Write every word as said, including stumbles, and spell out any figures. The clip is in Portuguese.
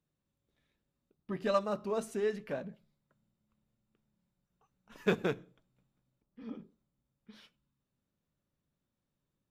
Porque ela matou a sede, cara.